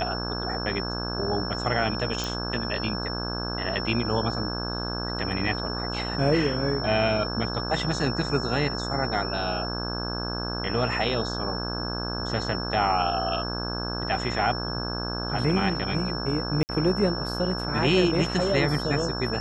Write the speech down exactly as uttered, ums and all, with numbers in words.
كنت بحبها جدا، وبتفرج على أميتاب بچان القديم كده، يعني القديم اللي هو مثلا في الثمانينات ولا حاجة. ايوه ايوه. آه ما تتوقعش مثلا طفل صغير يتفرج على اللي هو الحقيقة والسراب، المسلسل بتاع بتاع فيفي عبده، وحد معاه ليه كمان ليه كده. هي نيكوليديان اثرت في عالم ليه ايه ليه طفل الحقيقه يعمل في نفسه والسراب؟ كده؟